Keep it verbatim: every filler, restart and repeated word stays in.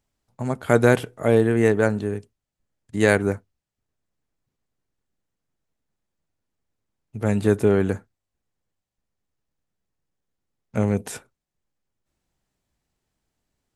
Ama kader ayrı bir yer bence bir yerde. Bence de öyle. Evet.